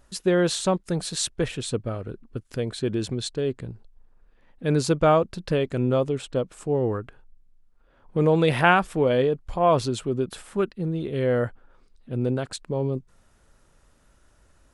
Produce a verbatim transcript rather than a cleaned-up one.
There is something suspicious about it, but thinks it is mistaken, and is about to take another step forward. When only halfway, it pauses with its foot in the air, and the next moment